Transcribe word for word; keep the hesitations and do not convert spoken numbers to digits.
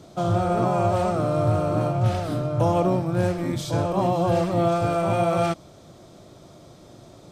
آروم نمیشه